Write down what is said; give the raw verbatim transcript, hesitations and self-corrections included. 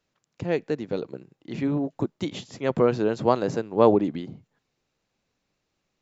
character development if you could teach Singaporean students one lesson what would it be